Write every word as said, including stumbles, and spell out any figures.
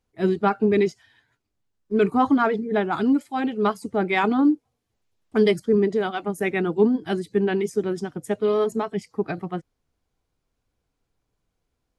Also Backen bin ich, mit Kochen habe ich mich leider angefreundet, mache super gerne und experimentiere auch einfach sehr gerne rum. Also ich bin dann nicht so, dass ich nach Rezept oder was mache. Ich gucke einfach, was